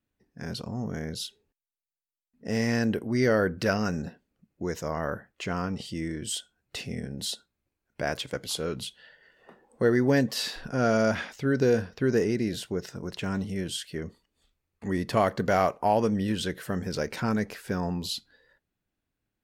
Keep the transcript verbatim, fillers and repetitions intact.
as always. And we are done with our John Hughes Tunes batch of episodes, where we went uh, through the through the eighties with, with John Hughes. Q. We talked about all the music from his iconic films,